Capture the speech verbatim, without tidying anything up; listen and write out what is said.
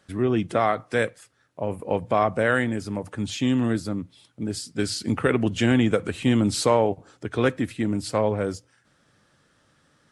really dark depth of, of barbarianism, of consumerism, and this, this incredible journey that the human soul, the collective human soul has